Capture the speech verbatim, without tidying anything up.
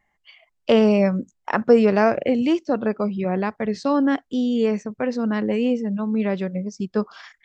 eh, ah, pidió la, el listo, recogió a la persona y esa persona le dice, no, mira, yo necesito